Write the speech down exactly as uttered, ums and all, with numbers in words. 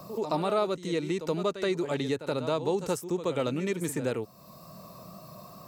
ಅಮರಾವತಿಯಲ್ಲಿ ತೊಂಬತ್ತೈದು ಅಡಿ ಎತ್ತರದ ಬೌದ್ಧ ಸ್ತೂಪಗಳನ್ನು ನಿರ್ಮಿಸಿದರು.